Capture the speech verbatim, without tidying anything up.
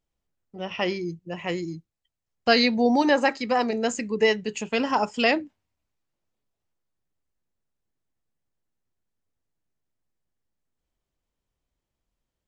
ده حقيقي، ده حقيقي. طيب، ومنى زكي بقى من الناس الجداد، بتشوفي لها افلام؟